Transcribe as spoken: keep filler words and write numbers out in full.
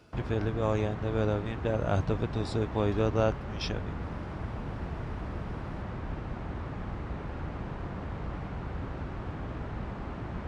فعلی به آینده برویم در اهداف توسعه پایدار رد می‌شویم.